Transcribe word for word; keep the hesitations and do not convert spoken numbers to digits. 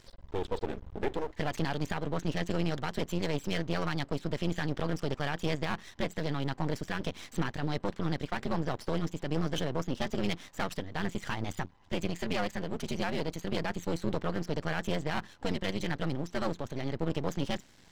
Hrvatski narodni sabor Bosne i Hercegovine odbacuje ciljeve i smjer djelovanja koji su definisani u programskoj deklaraciji S D A predstavljenoj na kongresu stranke. Smatramo je potpuno neprihvatljivom za opstojnost i stabilnost države Bosne i Hercegovine, saopšteno je danas iz H N S-a. Predsjednik Srbije Aleksandar Vučić izjavio je da će Srbija dati svoj sud o programskoj deklaraciji S D A kojim je predviđena promjena ustava, uspostavljanje Republike Bosne i Hercegovine